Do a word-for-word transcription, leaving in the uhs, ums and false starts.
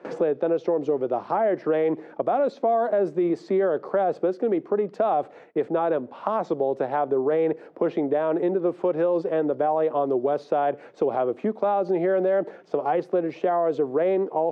Isolated thunderstorms over the higher terrain, about as far as the Sierra Crest, but it's going to be pretty tough, if not impossible, to have the rain pushing down into the foothills and the valley on the west side. So we'll have a few clouds in here and there, some isolated showers of rain all